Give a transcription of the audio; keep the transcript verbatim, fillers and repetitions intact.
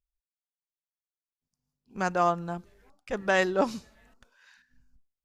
Madonna, che bello.